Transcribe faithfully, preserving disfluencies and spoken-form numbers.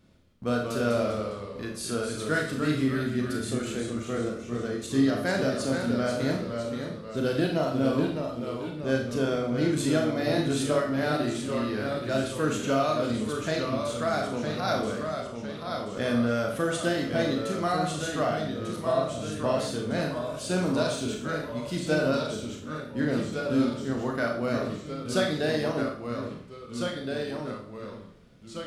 But uh, it's uh, it's great to be here and get to associate with Brother, Brother H D. I found out something about him that I did not know. That uh, when he was a young man, just starting out, he, he uh, got his first job and he was painting stripes on the highway. And uh, first day he painted two miles of stripe. His boss said, "Man, Simmons, that's just great. You keep that up, you're gonna do, you're gonna work out well." Second day, he only Second day, he only